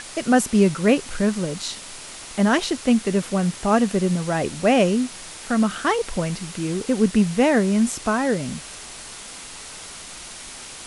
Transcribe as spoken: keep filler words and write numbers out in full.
It must be a great privilege, and I should think that if one thought of it in the right way, from a high point of view, it would be very inspiring.